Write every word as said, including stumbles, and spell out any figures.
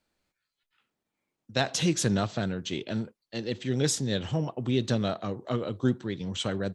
that takes enough energy. And, and if you're listening at home, we had done a, a, a group reading. So I read